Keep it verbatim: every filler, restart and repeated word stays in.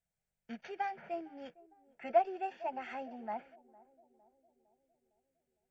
いちばん線に下り列車が入ります。